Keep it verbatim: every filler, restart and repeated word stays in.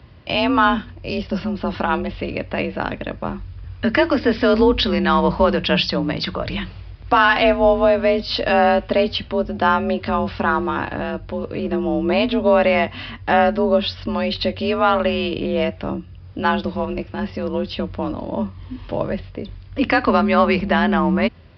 Ema, isto sam sa Frame Sigeta iz Zagreba. Kako ste se odlučili na ovo hodočašće u Međugorje? Pa evo, ovo je već uh, treći put da mi kao Frama uh, idemo u Međugorje. Uh, dugo smo iščekivali i eto, naš duhovnik nas je odlučio ponovo povesti. I kako vam je ovih dana u Međugorje?